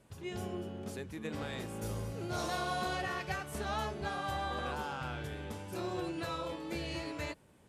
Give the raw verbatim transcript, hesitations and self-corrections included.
più. Sentite il maestro. No, ragazzo, no.